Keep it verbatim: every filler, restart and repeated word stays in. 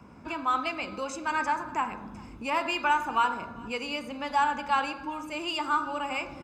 के मामले में दोषी माना जा सकता है? यह भी बड़ा सवाल है। यदि ये जिम्मेदार अधिकारी पूर्व से ही यहाँ हो रहे